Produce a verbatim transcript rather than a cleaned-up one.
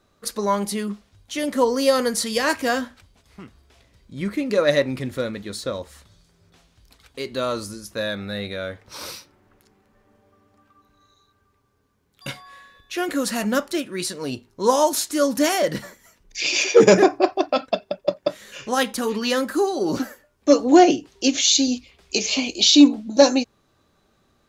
belong to? Junko, Leon, and Sayaka? Hmm. You can go ahead and confirm it yourself. It does, it's them, there you go. Junko's had an update recently. Lol's still dead. Like, totally uncool. But wait, if she... If she... she that means...